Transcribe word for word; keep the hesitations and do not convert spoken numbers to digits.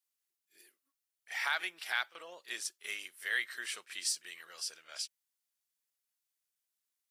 having capital is a very crucial piece to being a real estate investor.